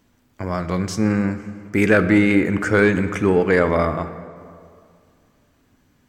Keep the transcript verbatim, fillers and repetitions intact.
Aber ansonsten, Bela B in Köln im Gloria war